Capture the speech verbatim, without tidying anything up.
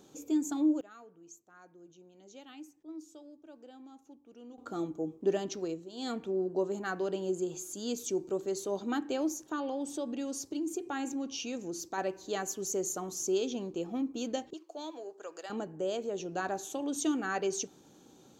A Extensão Rural do Estado de Minas Gerais lançou o programa Futuro no Campo. Durante o evento, o governador em exercício, o professor Matheus, falou sobre os principais motivos para que a sucessão seja interrompida e como o programa deve ajudar a solucionar este